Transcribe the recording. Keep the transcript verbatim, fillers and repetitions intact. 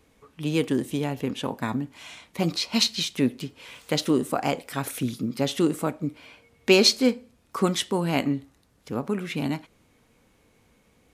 lige er død, fireoghalvfems år gammel. Fantastisk dygtig, der stod for al grafikken, der stod for den bedste kunstboghandel. Det var på Louisiana.